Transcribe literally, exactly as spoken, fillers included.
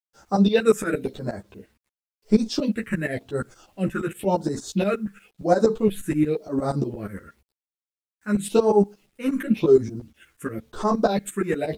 on the other side of the connector. Heat shrink the connector until it forms a snug, weatherproof seal around the wire. And so, in conclusion, for a combat-free electric